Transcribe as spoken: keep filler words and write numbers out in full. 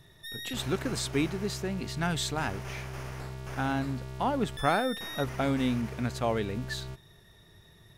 But just look at the speed of this thing, it's no slouch. And I was proud of owning an Atari Lynx.